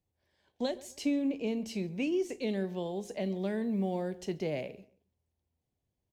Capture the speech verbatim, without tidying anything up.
Let's tune into these intervals and learn more today.